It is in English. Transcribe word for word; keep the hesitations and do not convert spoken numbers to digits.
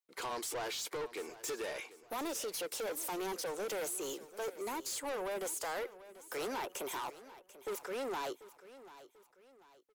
com slash spoken today. Want to teach your kids financial literacy, but not sure where to start? Greenlight can help. With Greenlight,